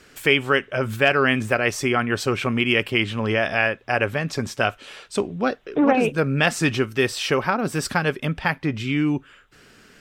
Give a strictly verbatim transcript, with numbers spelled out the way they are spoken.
favorite uh, veterans that I see on your social media occasionally at, at, at events and stuff. So what, right. what is the message of this show? How does this kind of impacted you